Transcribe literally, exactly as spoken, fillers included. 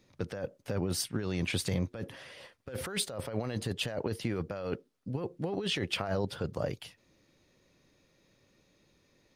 but that that was really interesting. But but first off, I wanted to chat with you about what what was your childhood like?